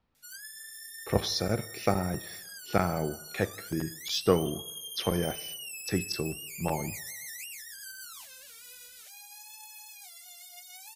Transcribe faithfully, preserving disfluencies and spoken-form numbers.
Prosser, llaeth, llaw, cegddu, stow, toiall, teitl, moi.